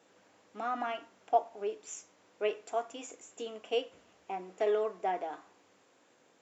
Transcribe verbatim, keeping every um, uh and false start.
Marmite Pork Ribs Red Tortoise Steamed Cake and Telur Dadah